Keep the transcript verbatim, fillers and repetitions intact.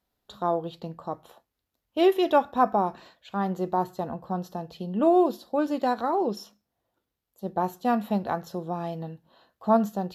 traurig den Kopf. »Hilf ihr doch, Papa«, schreien Sebastian und Konstantin. »Los, hol sie da raus!« Sebastian fängt an zu weinen. Konstantin